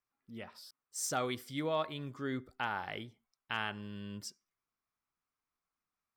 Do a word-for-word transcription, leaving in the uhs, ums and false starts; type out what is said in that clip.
Yes. So if you are in Group A and